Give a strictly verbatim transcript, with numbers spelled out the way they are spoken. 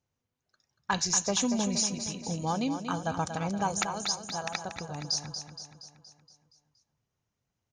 Existeix un municipi homònim al departament dels Alps de l'Alta Provença.